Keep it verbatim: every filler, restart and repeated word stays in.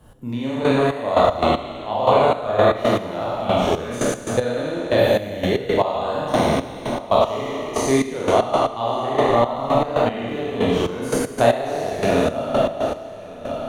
നിയമപരമായ ബാധ്യത അപകട പരിരക്ഷയ്ക്കുള്ള insurance W F B A വാഗ്ദാനം ചെയ്യുന്നു. പക്ഷേ സ്റ്റേറ്റുകൾ അവരുടെ പ്രാഥമിക മെഡിക്കൽ ഇൻഷുറൻസ് കൈവശം